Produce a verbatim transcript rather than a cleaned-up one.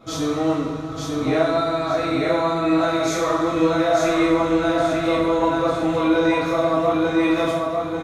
يا أيها الناس اعبدوا يا أيها الناس ربكم الذي خلق الذي خلق